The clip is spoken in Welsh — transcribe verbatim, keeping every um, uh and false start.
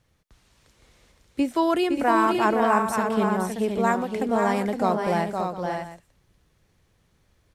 Bydd fory yn braf ar ôl amser cinio heb law y cymylau yn y gogledd.